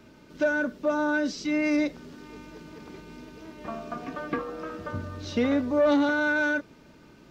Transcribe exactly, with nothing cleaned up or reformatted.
Terpasi Cibuhar